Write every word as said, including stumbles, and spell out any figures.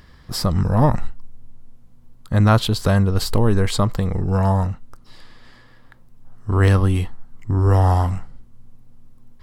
something wrong. And that's just the end of the story. There's something wrong. Really wrong.